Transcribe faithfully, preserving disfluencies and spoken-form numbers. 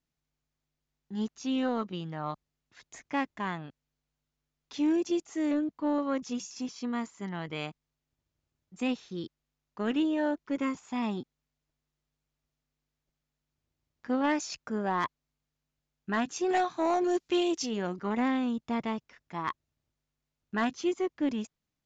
日曜日のふつかかん、休日運行を実施しますので、ぜひご利用ください。詳しくは、町のホームページをご覧いただくか、まちづくり